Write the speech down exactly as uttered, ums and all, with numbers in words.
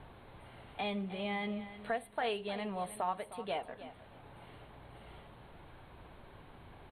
and then press play again and we'll solve it together.